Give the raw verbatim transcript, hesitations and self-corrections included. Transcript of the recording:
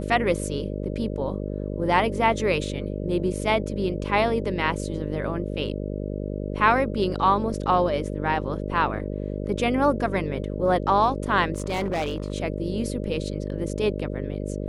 Confederacy, the people, without exaggeration, may be said to be entirely the masters of their own fate. Power being almost always the rival of power, the general government will at all times stand ready to check the usurpations of the state governments,